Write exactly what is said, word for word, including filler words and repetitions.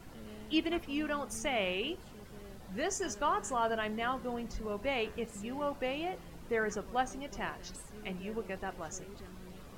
Even if you don't say, this is God's law that I'm now going to obey, if you obey it, there is a blessing attached, and you will get that blessing.